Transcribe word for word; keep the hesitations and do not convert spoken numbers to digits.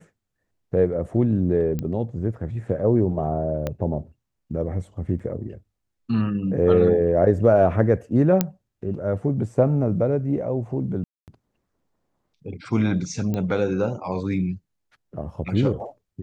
فيبقى فول بنقطة زيت خفيفة قوي ومع طماطم. ده بحسه خفيف قوي يعني. امم انا آه عايز بقى حاجة تقيلة، يبقى فول بالسمنة البلدي أو فول بال الفول اللي بالسمنه البلدي ده عظيم. آه، ما خطير. شاء الله.